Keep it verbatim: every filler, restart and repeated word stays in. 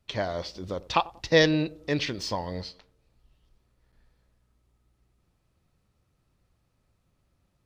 cast. It's a top ten entrance songs.